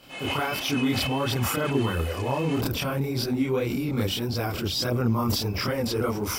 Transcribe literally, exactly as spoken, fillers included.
The craft should reach Mars in February, along with the Chinese and U A E missions after seven months in transit over